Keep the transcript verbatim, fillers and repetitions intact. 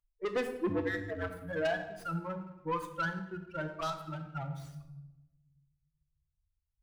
It is evident enough that someone was trying to trespass my house.